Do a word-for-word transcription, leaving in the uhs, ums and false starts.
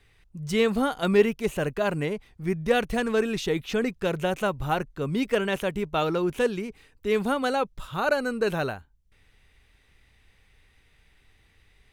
जेव्हा अमेरिकी सरकारने विद्यार्थ्यांवरील शैक्षणिक कर्जाचा भार कमी करण्यासाठी पावलं उचलली तेव्हा मला फार आनंद झाला.